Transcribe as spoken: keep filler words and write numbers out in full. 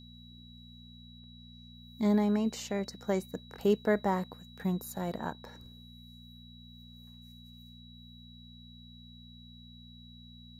And I made sure to place the paper back with print side up.